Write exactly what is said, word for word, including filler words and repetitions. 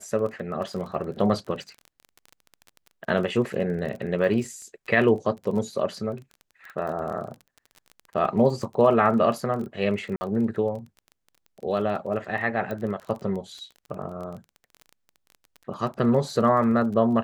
السبب في إن أرسنال خرجت؟ توماس بارتي. أنا باشوف إن إن باريس كلوا خط نص أرسنال، ف فنقطة القوة اللي عند أرسنال هي مش في المهاجمين بتوعه ولا ولا في أي حاجة على قد ما في خط النص. ف فخط النص نوعا ما اتدمر